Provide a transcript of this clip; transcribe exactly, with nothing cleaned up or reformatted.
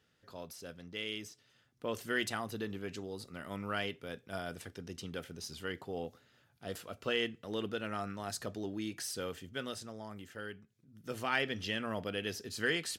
called Seven Days. Both very talented individuals in their own right, but uh, the fact that they teamed up for this is very cool. I've, I've played a little bit on the last couple of weeks, so if you've been listening along, you've heard the vibe in general, but it is it's very